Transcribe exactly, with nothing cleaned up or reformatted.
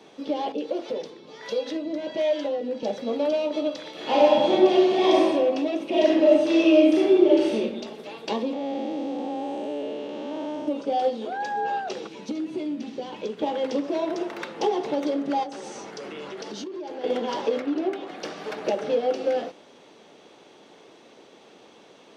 Mika et Otto. Donc je vous rappelle le classement dans l'ordre. À la première place, Moscone Bossi et Céline Bossi. Arrivent au cage Jensen Buta et Karen Lecorne. À la troisième place, Julia Mayera et Milo. Quatrième,